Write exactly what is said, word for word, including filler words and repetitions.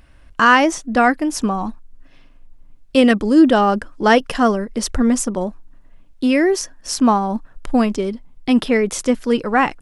Eyes dark and small. In a blue dog, light color is permissible. Ears small, pointed, and carried stiffly erect.